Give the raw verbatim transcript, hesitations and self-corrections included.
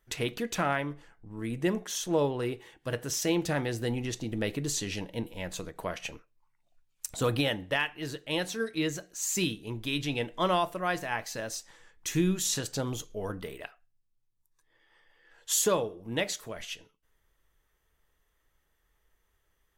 Take your time, read them slowly, but at the same time is then you just need to make a decision and answer the question. So again, that is answer is C, engaging in unauthorized access to systems or data. So next question.